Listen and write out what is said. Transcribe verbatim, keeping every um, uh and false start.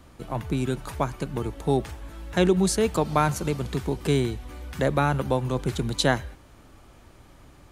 អំពីរឿងខ្វះទឹកបរិភោគហើយលោកមូសេក៏បានស្ដីបន្ទោសពួកគេដែលបានលបងដល់ព្រះជាម្ចាស់